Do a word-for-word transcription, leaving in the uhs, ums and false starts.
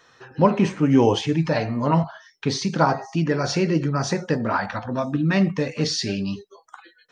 Molti studiosi ritengono che si tratti della sede di una setta ebraica, probabilmente Esseni.